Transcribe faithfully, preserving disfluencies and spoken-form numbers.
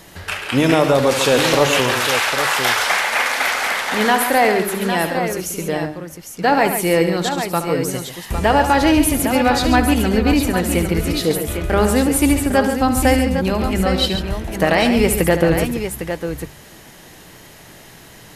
Не надо обобщать, прошу. Не настраивайте не меня против себя. Против себя. Давайте, Давайте немножко успокоимся. Давай поженимся теперь в вашем мобильном. Наберите ноль семь тридцать шесть. Роза и Василиса дадут вам совет днем и ночью. Вторая невеста готовится.